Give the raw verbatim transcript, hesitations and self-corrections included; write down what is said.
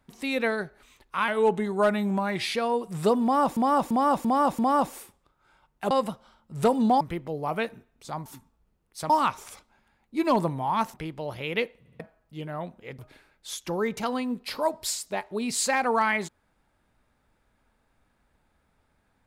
theater, I will be running my show, The Muff, Muff, Muff, Muff, Muff, of the Moth. People love it. Some, some Moth. You know The Moth. People hate it. You know, it, storytelling tropes that we satirize.